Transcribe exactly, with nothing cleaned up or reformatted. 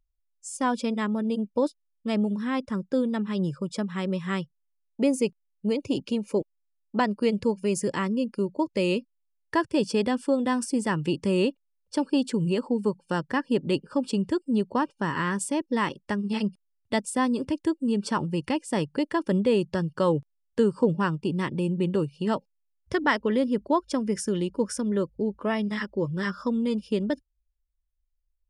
Sao China Morning Post ngày hai tháng tư năm hai nghìn không trăm hai mươi hai. Biên dịch Nguyễn Thị Kim Phụng. Bản quyền thuộc về dự án nghiên cứu quốc tế. Các thể chế đa phương đang suy giảm vị thế, trong khi chủ nghĩa khu vực và các hiệp định không chính thức như Quad và a sê e pê lại tăng nhanh, đặt ra những thách thức nghiêm trọng về cách giải quyết các vấn đề toàn cầu, từ khủng hoảng tị nạn đến biến đổi khí hậu. Thất bại của Liên Hiệp Quốc trong việc xử lý cuộc xâm lược Ukraine của Nga không nên khiến bất